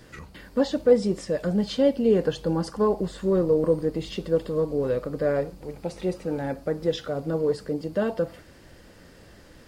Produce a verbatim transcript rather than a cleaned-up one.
Ваша позиция, означает ли это, что Москва усвоила урок две тысячи четвёртого года, когда непосредственная поддержка одного из кандидатов